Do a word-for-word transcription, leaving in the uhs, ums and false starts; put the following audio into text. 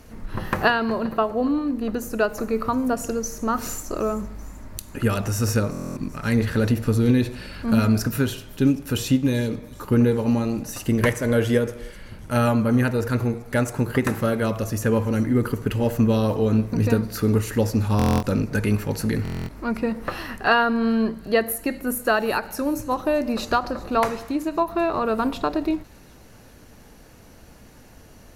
Ähm, und warum? Wie bist du dazu gekommen, dass du das machst? Oder? Ja, das ist ja eigentlich relativ persönlich. Mhm. Ähm, es gibt bestimmt verschiedene Gründe, warum man sich gegen rechts engagiert. Ähm, bei mir hat das ganz konkret den Fall gehabt, dass ich selber von einem Übergriff betroffen war und okay. mich dazu entschlossen habe, dann dagegen vorzugehen. Okay. Ähm, jetzt gibt es da die Aktionswoche, die startet, glaube ich, diese Woche. Oder wann startet die?